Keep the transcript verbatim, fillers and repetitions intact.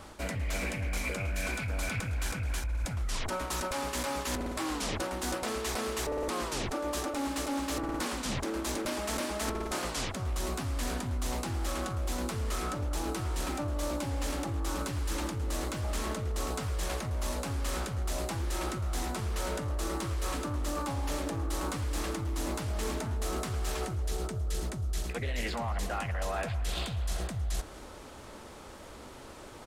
If I get any of these wrong, I'm dying in real life.